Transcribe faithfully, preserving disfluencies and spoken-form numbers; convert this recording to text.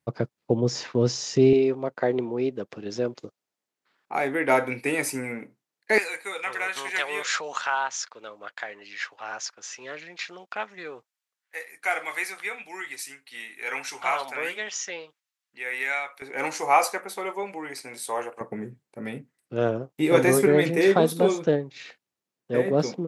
Coloca como se fosse uma carne moída, por exemplo. Ah, é verdade, não tem assim. É, na Não, verdade, não eu já tem vi. um churrasco, não, uma carne de churrasco assim, a gente nunca viu. É, cara, uma vez eu vi hambúrguer, assim, que era um churrasco ah, hambúrguer, também. sim. E aí a, era um churrasco e a pessoa levou hambúrguer assim, de soja pra comer também. É, e eu até experimentei, a gente faz gostoso. bastante. Eu é, gosto então.